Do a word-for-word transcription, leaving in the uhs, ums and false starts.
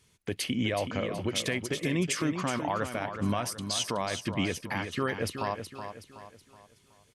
the T E L code, which states that any true crime artifact must strive to be as accurate as possible.